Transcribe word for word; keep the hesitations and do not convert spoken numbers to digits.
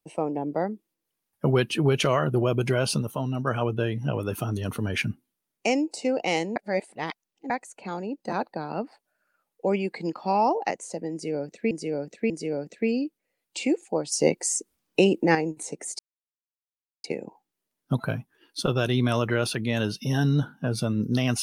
the phone number. Which which are the web address and the phone number? How would they how would they find the information? N two N for fairfax county dot gov, or you can call at seven zero three zero three zero three two four six eight nine six two. Okay. So that email address again is N as in Nancy